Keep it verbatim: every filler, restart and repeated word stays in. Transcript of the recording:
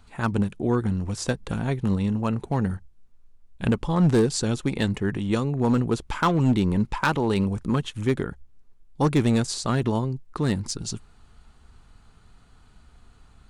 cabinet organ was set diagonally in one corner, and upon this, as we entered, a young woman was pounding and paddling with much vigor, while giving us sidelong glances of